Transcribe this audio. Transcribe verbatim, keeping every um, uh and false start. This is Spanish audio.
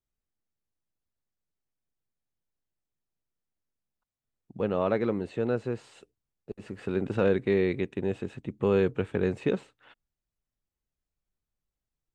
Bueno, ahora que lo mencionas es, es excelente saber que, que tienes ese tipo de preferencias.